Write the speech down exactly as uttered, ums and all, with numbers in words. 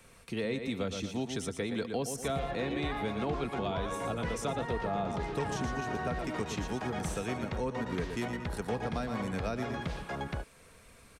קריאייטיב והשיווק שזכאים לאוסקר, אמי ונובל פרייז על הנדסת התודעה הזאת. תוך שימוש בטקטיקות שיווק ומסרים מאוד מדויקים, חברות המים המינרליים